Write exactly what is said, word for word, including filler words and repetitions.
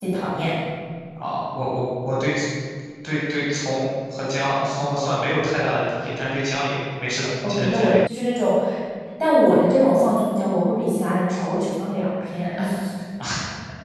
贼讨厌。啊，我我我对对对葱和姜、葱和蒜没有太大的敌意，但是对姜有。没事的，接 OK，着接着。那我就是那种，但我的这种放葱姜，我会比其他人少，我只放两片。